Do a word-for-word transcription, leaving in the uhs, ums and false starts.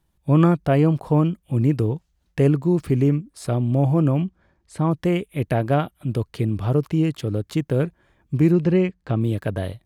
ᱚᱱᱟ ᱛᱟᱭᱚᱢ ᱠᱷᱚᱱ ᱩᱱᱤ ᱫᱚ ᱛᱮᱞᱮᱜᱩ ᱯᱷᱤᱞᱤᱢ ᱥᱚᱢᱢᱳᱦᱚᱱᱚᱢ ᱥᱟᱣᱛᱮ ᱮᱴᱟᱜᱟᱜ ᱫᱚᱠᱠᱷᱤᱱ ᱵᱷᱟᱨᱚᱛᱤᱭᱚ ᱪᱚᱞᱚᱛ ᱪᱤᱛᱟᱹᱨ ᱵᱤᱨᱩᱫᱷ ᱨᱮ ᱠᱟᱹᱢᱤ ᱟᱠᱟᱫᱟᱭ ᱾